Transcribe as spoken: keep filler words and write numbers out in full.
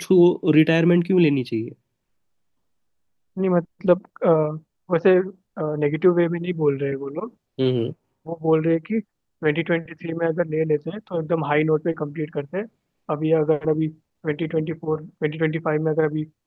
उसको रिटायरमेंट क्यों लेनी चाहिए? नहीं मतलब अ, वैसे नेगेटिव वे में नहीं बोल रहे हैं वो लोग। हम्म। वो बोल रहे हैं कि ट्वेंटी ट्वेंटी थ्री में अगर ले लेते हैं तो एकदम हाई नोट पे कंप्लीट करते हैं। अभी अगर अभी twenty twenty four twenty twenty five में अगर अभी